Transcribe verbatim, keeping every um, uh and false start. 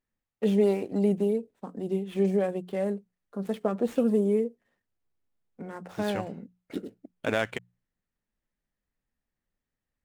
Je vais l'aider, enfin l'aider, je vais jouer avec elle. Comme ça, je peux un peu surveiller. Mais C'est sûr. après, Elle a